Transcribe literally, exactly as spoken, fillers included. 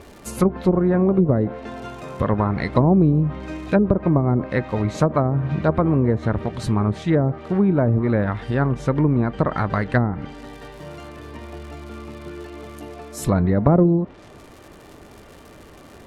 struktur yang lebih baik, perubahan ekonomi, dan perkembangan ekowisata dapat menggeser fokus manusia ke wilayah-wilayah yang sebelumnya terabaikan. Selandia Baru